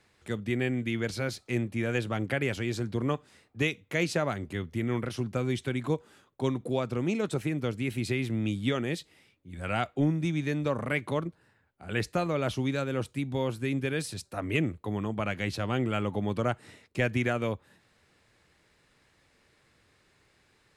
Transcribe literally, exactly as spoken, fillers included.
que obtienen diversas entidades bancarias. Hoy es el turno de CaixaBank, que obtiene un resultado histórico con cuatro mil ochocientos dieciséis millones y dará un dividendo récord al Estado. La subida de los tipos de interés es también, como no, para CaixaBank, la locomotora que ha tirado